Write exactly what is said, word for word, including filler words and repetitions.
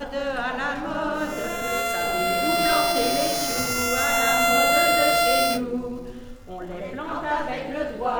À la mode, savez-vous planter les choux? À la mode de chez nous, on les plante avec le doigt.